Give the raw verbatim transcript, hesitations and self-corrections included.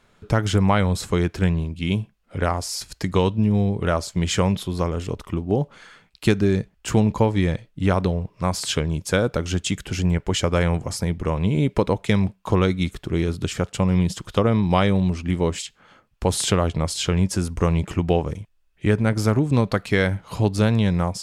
także mają swoje treningi raz w tygodniu, raz w miesiącu, zależy od klubu, kiedy członkowie jadą na strzelnicę, także ci, którzy nie posiadają własnej broni i pod okiem kolegi, który jest doświadczonym instruktorem, mają możliwość postrzelać na strzelnicy z broni klubowej. Jednak zarówno takie chodzenie na